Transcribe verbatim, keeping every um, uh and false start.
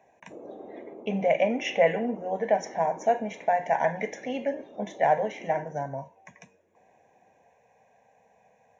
In der Endstellung würde das Fahrzeug nicht weiter angetrieben und dadurch langsamer.